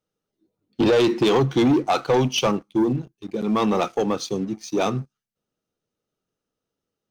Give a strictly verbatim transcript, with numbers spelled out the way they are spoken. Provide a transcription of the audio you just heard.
Il a été recueilli à Khao Chang Toon, également dans la formation d'Xi'an.